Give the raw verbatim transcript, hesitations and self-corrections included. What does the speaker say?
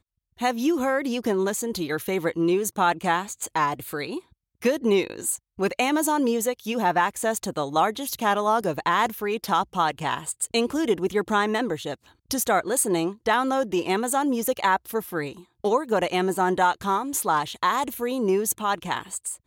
Have you heard you can listen to your favorite news podcasts ad-free? Good news. With Amazon Music, you have access to the largest catalog of ad-free top podcasts included with your Prime membership. To start listening, download the Amazon Music app for free or go to amazon.com slash ad-free news podcasts.